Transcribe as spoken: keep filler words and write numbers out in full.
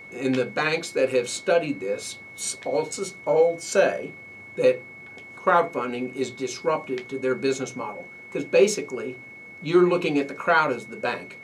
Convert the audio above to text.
And the banks that have studied this also all say that crowdfunding is disruptive to their business model, because basically you're looking at the crowd as the bank.